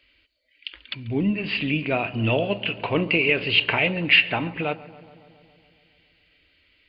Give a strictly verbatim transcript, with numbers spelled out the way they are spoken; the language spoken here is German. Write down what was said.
Bundesliga Nord konnte er sich keinen Stammplatz